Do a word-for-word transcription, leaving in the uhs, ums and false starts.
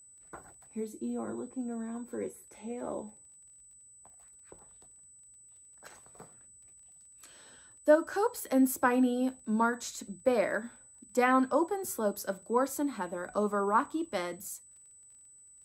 Here's Eeyore looking around for his tail. Though Copes and Spiny marched bare down open slopes of gorse and heather, over rocky beds